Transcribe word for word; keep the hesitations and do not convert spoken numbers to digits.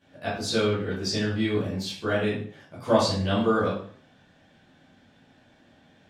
episode or this interview and spread it across a number of